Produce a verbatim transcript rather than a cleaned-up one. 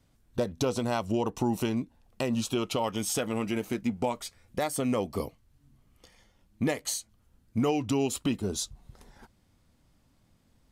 that doesn't have waterproofing and you're still charging seven hundred fifty bucks, that's a no-go. Next, no dual speakers.